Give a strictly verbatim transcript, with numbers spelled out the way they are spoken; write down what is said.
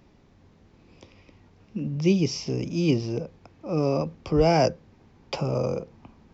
This is a pretty